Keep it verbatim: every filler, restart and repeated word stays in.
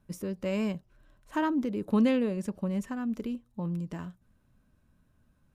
있을 때 사람들이 고넬료에게서 보낸 사람들이 옵니다.